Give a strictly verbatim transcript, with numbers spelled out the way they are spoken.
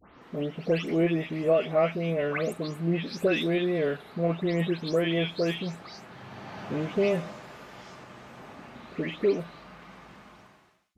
when you can take it with you if you like hiking or want some music to take with you or want to tune into some radio stations, then you can. Pretty cool.